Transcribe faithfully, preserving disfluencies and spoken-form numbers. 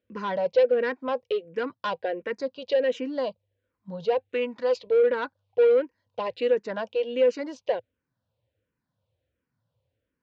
भाड्याच्या घरांत मात एकदम आकांताचें किचन आशिल्लें. म्हज्या पिंटरस्ट बोर्डाक पळोवन ताची रचना केल्ली अशें दिसता.